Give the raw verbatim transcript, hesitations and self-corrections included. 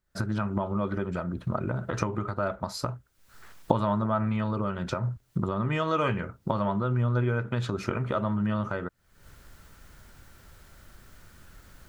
diyeceğim ben bunu öldüremeyeceğim büyük ihtimalle. E, çok büyük hata yapmazsa. O zaman da ben minyonları oynayacağım. O zaman da minyonları oynuyorum. O zaman da minyonları yönetmeye çalışıyorum ki adam da minyonu kaybetsin.